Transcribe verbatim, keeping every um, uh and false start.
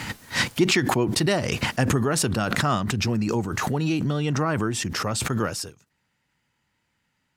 Get your quote today at Progressive dot com to join the over twenty-eight million drivers who trust Progressive.